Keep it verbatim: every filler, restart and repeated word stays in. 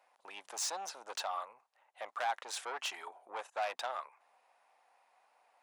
Leave the sins of the tongue, and practice virtue with thy tongue.